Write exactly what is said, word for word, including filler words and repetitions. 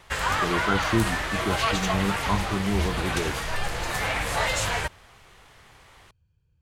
sur le passé du supercriminel Antonio Rodriguez.